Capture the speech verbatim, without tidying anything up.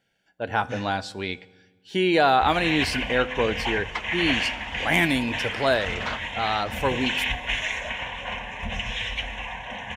that happened last week. He, uh, I'm going to use some air quotes here. He's planning to play uh, for week